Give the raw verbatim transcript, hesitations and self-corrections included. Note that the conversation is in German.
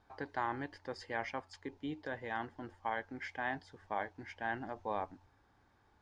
hatte damit das Herrschaftsgebiet der Herren von Falkenstein zu Falkenstein erworben.